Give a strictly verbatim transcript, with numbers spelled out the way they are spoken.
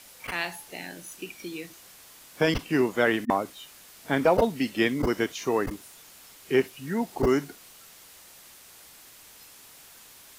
cast and speak to you. Thank you very much. And I will begin with a choice. If you could